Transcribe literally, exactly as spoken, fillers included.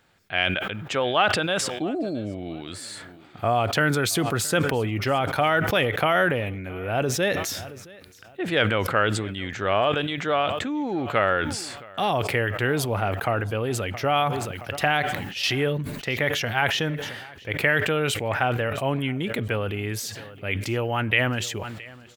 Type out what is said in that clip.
And Gelatinous Ooze. Oh, turns are super simple. You draw a card, play a card, and that is it. If you have no cards when you draw, then you draw two cards. All characters will have card abilities like draw, attack, shield, take extra action. The characters will have their own unique abilities like deal one damage to